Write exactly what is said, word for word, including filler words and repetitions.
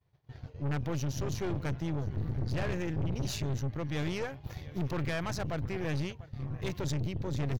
un apoyo socioeducativo ya desde el inicio de su propia vida, y porque además a partir de allí estos equipos y el